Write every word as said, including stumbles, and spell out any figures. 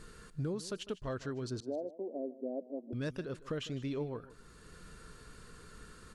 No such departure was as radical as that of the method of crushing the ore.